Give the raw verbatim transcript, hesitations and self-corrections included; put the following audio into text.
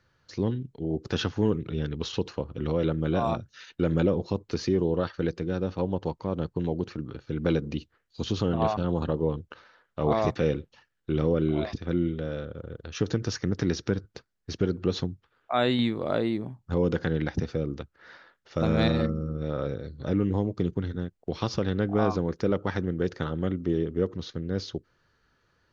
اصلا، واكتشفوه يعني بالصدفه، اللي هو لما اه. لقى لما لقوا خط سيره رايح في الاتجاه ده، فهم توقعوا انه يكون موجود في الب- في البلد دي، خصوصا ان اه. فيها مهرجان او اه. احتفال، اللي هو اه. الاحتفال. آه، شفت انت سكنات السبيريت سبيريت بلوسوم؟ ايوه ايوه. هو ده كان الاحتفال ده. تمام. فقالوا ان هو ممكن يكون هناك، وحصل هناك بقى زي اه. ما قلت لك، واحد من بعيد كان عمال بي- بيقنص في الناس،